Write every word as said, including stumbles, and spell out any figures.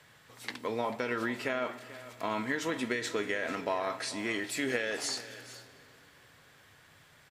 a lot better recap. Um, here's what you basically get in a box. You get your two hits.